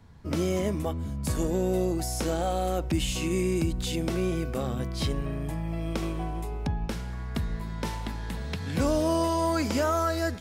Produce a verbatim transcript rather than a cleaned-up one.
Nie ma co zabiesić mi bacin Lo ya ya